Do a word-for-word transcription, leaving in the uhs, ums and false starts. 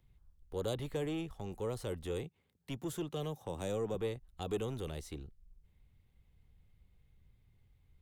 পদাধিকাৰী শংকৰাচাৰ্যই টিপু চুলতানক সহায়ৰ বাবে আবেদন জনাইছিল।